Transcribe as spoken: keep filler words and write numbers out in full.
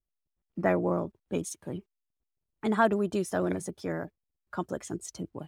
their world, basically. And how do we do so in a secure, complex, sensitive way?